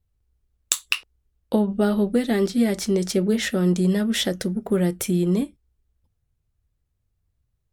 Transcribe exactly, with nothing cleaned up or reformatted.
Obubaho bw'erangi ya kinekye bweshondiine bushatu bukuratiine.